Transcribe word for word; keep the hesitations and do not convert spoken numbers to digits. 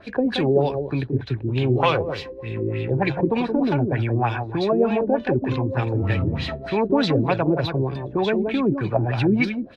歯科医師を組んでくるときに、はい、えー、やはり子供さんの中には、障害を持たれている子供さんがいたり、その当時はまだまだその障害教育が充実